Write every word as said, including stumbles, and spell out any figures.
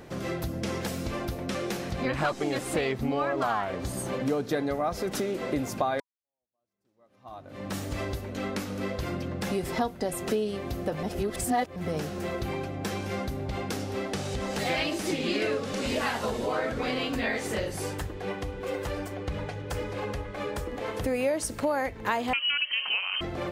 You're helping us save more lives. Your generosity inspires all of us to work harder. You've helped us be the man you said be. Thanks to you, we have award-winning nurses. Through your support, I have